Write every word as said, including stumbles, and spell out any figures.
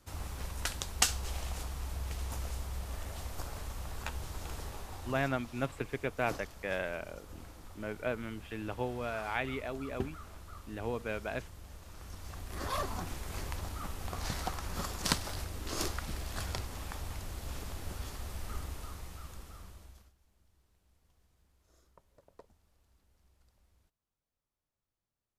والله انا بنفس الفكره بتاعتك. آه، ما بيبقى مش اللي هو عالي قوي قوي، اللي هو بقى